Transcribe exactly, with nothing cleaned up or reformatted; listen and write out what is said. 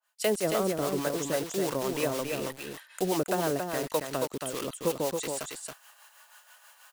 Sen sijaan antaudumme usein kuuroon dialogiin. Puhumme päällekkäin cocktailkutsuilla kokouksissa.